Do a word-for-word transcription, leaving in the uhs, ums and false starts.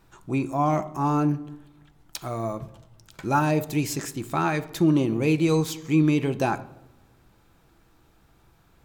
We are on uh, Live three sixty-five, TuneIn Radio, Streamator dot com.